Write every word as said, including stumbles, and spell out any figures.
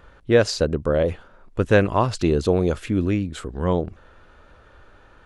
"Yes," said Debray, "but then Ostia is only a few leagues from Rome."